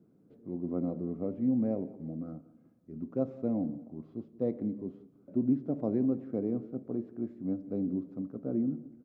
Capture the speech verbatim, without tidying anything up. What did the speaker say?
O governador Jorginho Melo, como na educação, cursos técnicos, tudo isso está fazendo a diferença para esse crescimento da indústria de Santa Catarina.